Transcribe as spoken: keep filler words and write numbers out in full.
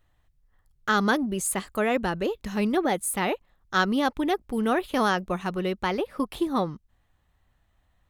আমাক বিশ্বাস কৰাৰ বাবে ধন্যবাদ ছাৰ। আমি আপোনাক পুনৰ সেৱা আগবঢ়াবলৈ পালে সুখী হ'ম।